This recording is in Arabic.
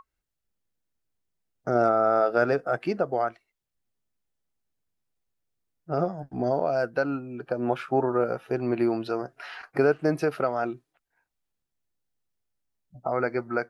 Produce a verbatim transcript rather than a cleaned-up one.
آه غالب اكيد ابو علي. اه ما هو ده اللي كان مشهور فيلم اليوم زمان. كده اتنين صفر يا معلم. احاول اجيب لك